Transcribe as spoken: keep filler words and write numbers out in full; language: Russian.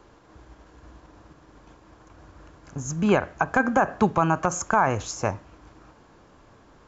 сбер а когда тупо натаскаешься